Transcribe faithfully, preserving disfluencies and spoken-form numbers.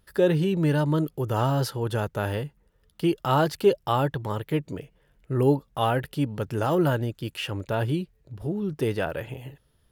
कर ही मेरा मन उदास हो जाता है कि आज के आर्ट मार्केट में लोग आर्ट की बदलाव लाने की क्षमता ही भूलते जा रहे हैं।